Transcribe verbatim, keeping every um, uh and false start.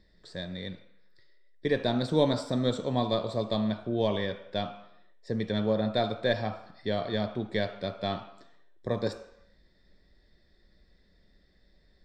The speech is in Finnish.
niin pidetään me Suomessa myös omalta osaltamme huoli, että se mitä me voidaan täältä tehdä ja, ja tukea tätä protestia